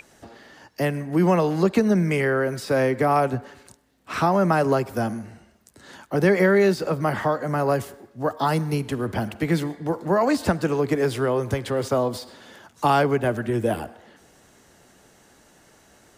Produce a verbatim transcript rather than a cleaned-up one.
And we want to look in the mirror and say, God, how am I like them? Are there areas of my heart and my life where I need to repent? Because we're, we're always tempted to look at Israel and think to ourselves, I would never do that.